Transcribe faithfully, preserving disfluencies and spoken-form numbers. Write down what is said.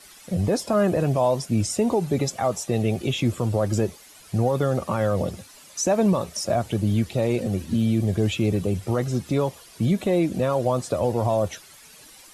And this time it involves the single biggest outstanding issue from Brexit, Northern Ireland. Seven months after the U K and the E U negotiated a Brexit deal, the U K now wants to overhaul a